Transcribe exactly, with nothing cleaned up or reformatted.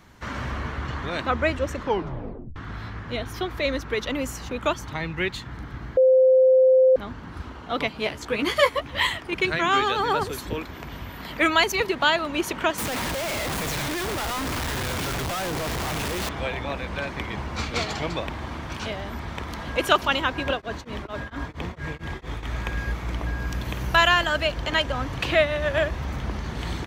What? That bridge, what's it called? Yeah, some famous bridge. Anyways, should we cross? Tyne Bridge. No. Okay, yeah, it's green. We can Tyne cross. Bridge, I think that's what it's called. It reminds me of Dubai when we used to cross like this. Remember? Yeah, but Dubai was all animation going on in there thinking. Yeah. Remember? Yeah. It's so funny how people are watching me vlog now. But I love it and I don't care.